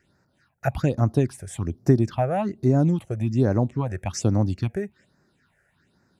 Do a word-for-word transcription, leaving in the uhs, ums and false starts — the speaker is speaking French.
Après, un texte sur le télétravail et un autre dédié à l'emploi des personnes handicapées.